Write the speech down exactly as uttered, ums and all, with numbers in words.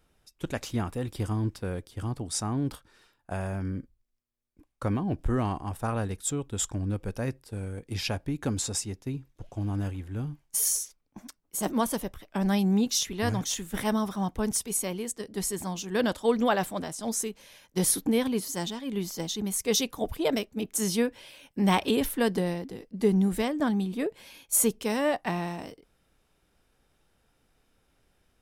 toute la clientèle qui rentre, euh, qui rentre au centre. Euh, comment on peut en, en faire la lecture de ce qu'on a peut-être euh, échappé comme société pour qu'on en arrive là? Ça, moi, ça fait un an et demi que je suis là, ouais. donc je suis vraiment, vraiment pas une spécialiste de, de ces enjeux-là. Notre rôle, nous, à la Fondation, c'est de soutenir les usagères et les usagers. Mais ce que j'ai compris avec mes petits yeux naïfs là, de, de, de nouvelles dans le milieu, c'est que euh,